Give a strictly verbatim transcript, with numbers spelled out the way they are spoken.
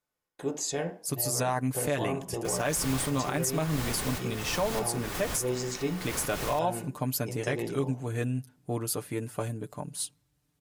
sozusagen verlinkt. Das heißt, du musst nur noch eins machen, du gehst unten in die Shownotes, in den Text, klickst da drauf und kommst dann direkt irgendwo hin, wo du es auf jeden Fall hinbekommst.